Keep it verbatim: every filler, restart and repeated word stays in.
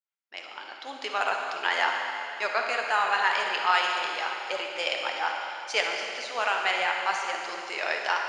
Meillä on aina tunti varattuna ja joka kerta on vähän eri aihe ja eri teema ja siellä on sitten suoraan meidän asiantuntijoita